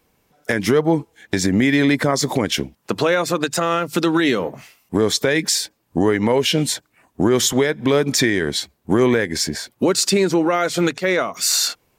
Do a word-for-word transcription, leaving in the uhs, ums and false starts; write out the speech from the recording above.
And dribble is immediately consequential. The playoffs are the time for the real. Real stakes, real emotions, real sweat, blood, and tears, real legacies. Which teams will rise from the chaos?